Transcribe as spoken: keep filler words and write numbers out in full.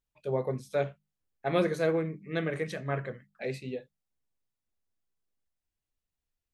te voy a contestar. Además de que sea algo, una emergencia, márcame. Ahí sí ya.